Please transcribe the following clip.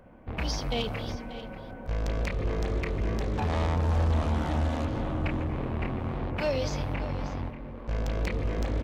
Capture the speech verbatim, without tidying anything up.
Pussy baby, pussy baby. Where is he? Where is he?